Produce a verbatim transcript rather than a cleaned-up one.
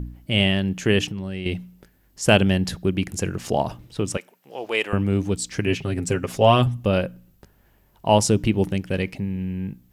and traditionally sediment would be considered a flaw. So it's like a way to remove what's traditionally considered a flaw, but also people think that it can